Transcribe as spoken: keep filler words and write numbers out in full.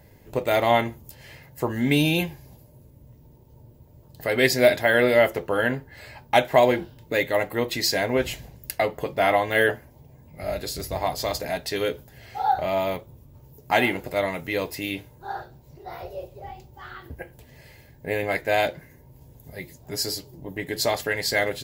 put that on. For me, if I base that entirely off the burn, I'd probably, like on a grilled cheese sandwich, I would put that on there, uh, just as the hot sauce to add to it. Uh, I'd even put that on a B L T. Anything like that. Like, this is would be a good sauce for any sandwich.